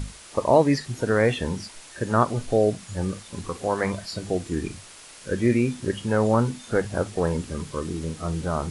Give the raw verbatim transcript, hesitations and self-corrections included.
But all these considerations could not withhold him from performing a simple duty, a duty which no one could have blamed him for leaving undone.